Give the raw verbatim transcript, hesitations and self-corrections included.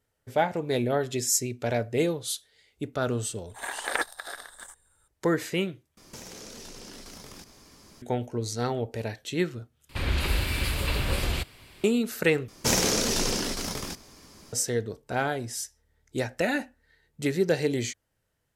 levar o melhor de si para Deus e para os outros. Por fim, conclusão operativa, enfrentar sacerdotais e até de vida religiosa